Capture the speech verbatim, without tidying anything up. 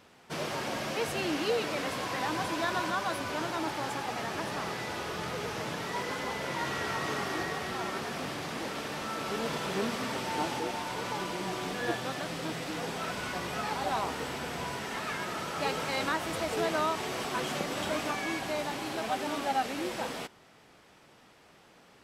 Que sí, que les esperamos y ya nos vamos, y ya nos vamos todos a comer a casa. Que además este suelo, al ser de aquí, de ladrillo, podemos montar arriba.